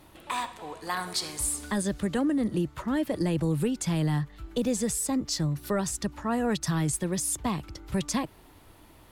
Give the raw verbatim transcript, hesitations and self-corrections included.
Airport lounges. As a predominantly private label retailer, it is essential for us to prioritize the respect, protect,